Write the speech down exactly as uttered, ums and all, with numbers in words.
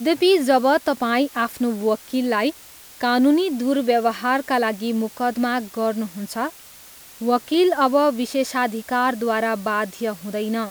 यद्यपि, जब तपाईँ आफ्नो वकिललाई कानुनी दुर्व्यवहारका लागि मुकदमा गर्नुहुन्छ, वकिल अब विशेषाधिकारद्वारा बाध्य हुँदैन।